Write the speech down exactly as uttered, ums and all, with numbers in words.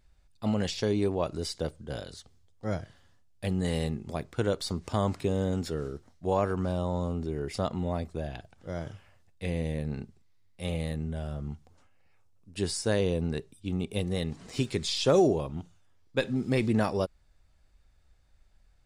I'm going to show you what this stuff does. Right. And then, like, put up some pumpkins or watermelons or something like that. Right. And, and um, just saying that you need, and then he could show them, but maybe not let